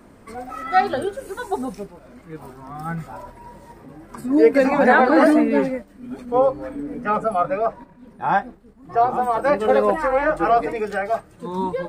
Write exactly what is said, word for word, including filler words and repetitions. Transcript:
जान से मार देगा, जान से मार देगा, छोटे बच्चे को आराम से निकल जाएगा।